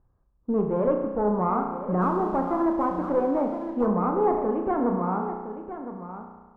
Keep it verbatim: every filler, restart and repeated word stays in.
நீ வேலைக்கு போமா, நாம பசங்களை பாத்துக்கிறேன்னு என் மாமியார் சொல்லிட்டாங்கம்மா சொல்லிட்டாங்கம்மா